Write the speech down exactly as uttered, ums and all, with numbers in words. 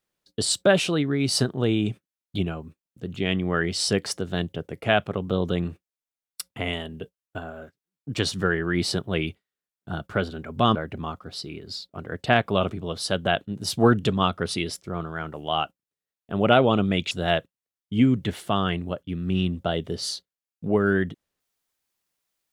especially recently, you know, the January sixth event at the Capitol building, and uh, just very recently, uh, President Obama, our democracy is under attack. A lot of people have said that. And this word democracy is thrown around a lot. And what I want to make sure that you define what you mean by this word